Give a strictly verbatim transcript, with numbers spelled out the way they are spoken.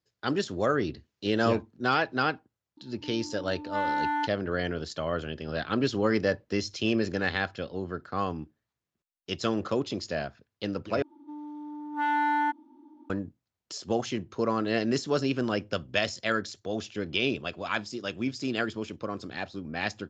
I'm just worried, you know, yeah. not not the case that like, oh, like Kevin Durant or the Stars or anything like that. I'm just worried that this team is going to have to overcome its own coaching staff in the playoffs. Yeah. When Spoelstra put on, and this wasn't even like the best Erik Spoelstra game. Like, well, I've seen, like we've seen Erik Spoelstra put on some absolute master